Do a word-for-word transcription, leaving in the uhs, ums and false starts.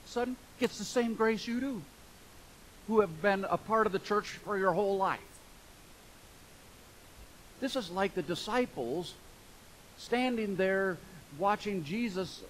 son gets the same grace you do, who have been a part of the church for your whole life. This is like the disciples standing there watching Jesus